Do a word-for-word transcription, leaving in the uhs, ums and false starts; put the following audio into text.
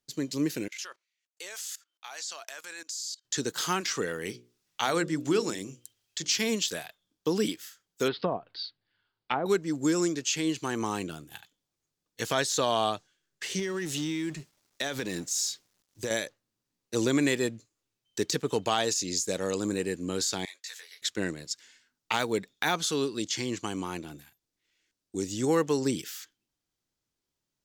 Let me finish. Sure. If I saw evidence to the contrary, I would be willing to change that belief, those thoughts. I would be willing to change my mind on that. If I saw peer-reviewed evidence that eliminated the typical biases that are eliminated in most scientific experiments, I would absolutely change my mind on that. With your belief,